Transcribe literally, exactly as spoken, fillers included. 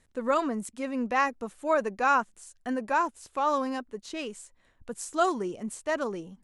the Romans giving back before the Goths and the Goths following up the chase, but slowly and steadily.